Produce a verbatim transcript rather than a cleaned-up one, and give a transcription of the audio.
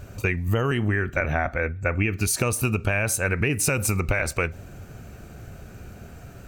Something very weird that happened that we have discussed in the past, and it made sense in the past, but